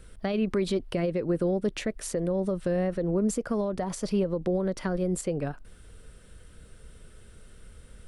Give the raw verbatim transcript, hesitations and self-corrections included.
Lady Bridget gave it with all the tricks and all the verve and whimsical audacity of a born Italian singer.